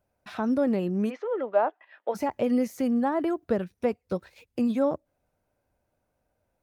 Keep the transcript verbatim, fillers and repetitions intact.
trabajando en el mismo lugar, o sea, el escenario perfecto. Y yo